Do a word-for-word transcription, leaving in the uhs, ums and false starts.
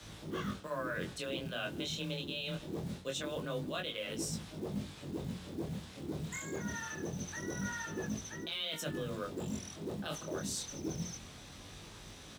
for doing the fishing minigame, which I won't know what it is. And it's a blue rupee, of course.